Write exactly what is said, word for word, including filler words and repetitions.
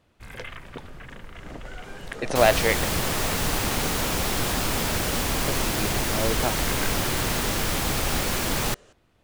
It's electric.